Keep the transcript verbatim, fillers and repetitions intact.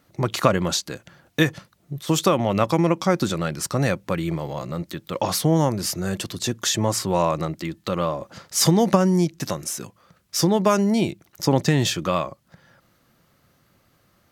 まあ、聞かれまして、えそしたらまあ中村海人じゃないですかねやっぱり今はなんて言ったら、あそうなんですねちょっとチェックしますわなんて言ったら、その晩に行ってたんですよ。その晩にその店主が